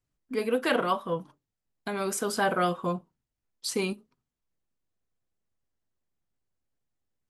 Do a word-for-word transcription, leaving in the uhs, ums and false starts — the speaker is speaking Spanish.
Yo creo que rojo. A mí me gusta usar rojo. Sí.